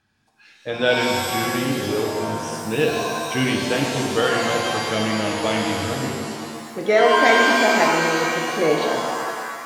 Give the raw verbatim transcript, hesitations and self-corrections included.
And that is Judy Wilson-Smith. Judy, thank you very much for coming on Finding Hermes. Miguel, thank you for having me. It's a pleasure.